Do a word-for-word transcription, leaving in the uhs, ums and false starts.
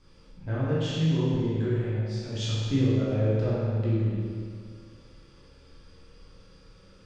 Now that she will be in good hands, I shall feel that I have done my duty.